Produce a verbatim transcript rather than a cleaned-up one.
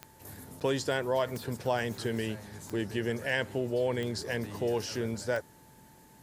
Please don't write and complain to me. We've given ample warnings and cautions that